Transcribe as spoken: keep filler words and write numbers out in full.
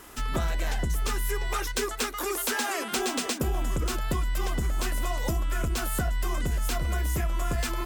богат. Сносим башню, как Хусейн. Бум, бум, ру-ту-тун, вызвал Убер на Сатурн. Со мной все мои